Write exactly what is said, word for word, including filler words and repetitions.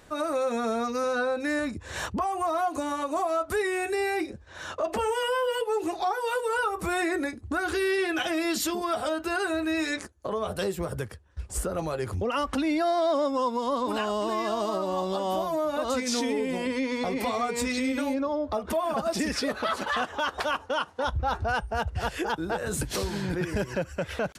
بوا بوا بيني بوا بينك باغي نعيش وحدانيك. روح تعيش وحدك. السلام عليكم. والعقلية والعقلية الباتشينو الباتشينو لا ستوبي.